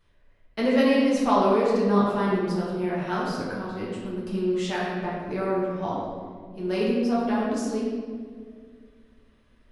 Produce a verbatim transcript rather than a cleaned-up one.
And if any of his followers did not find himself near a house or cottage when the king shouted back the order to halt, he laid himself down to sleep.